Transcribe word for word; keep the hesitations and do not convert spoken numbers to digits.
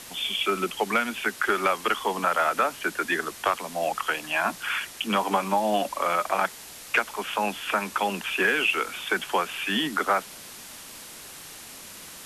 Le problème, c'est que la Verkhovna Rada, c'est-à-dire le Parlement ukrainien, qui normalement euh, a quatre cent cinquante sièges, cette fois-ci, grâce